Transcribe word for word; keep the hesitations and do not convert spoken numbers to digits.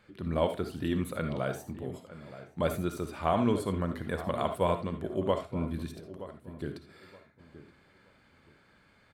im Lauf des Lebens einen Leistenbruch. Meistens ist das harmlos und man kann erstmal abwarten und beobachten, wie sich der Bruch entwickelt.